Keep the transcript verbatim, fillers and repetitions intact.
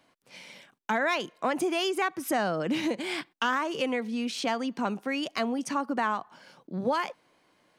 All right, on today's episode, I interview Shelly Pumphrey, and we talk about what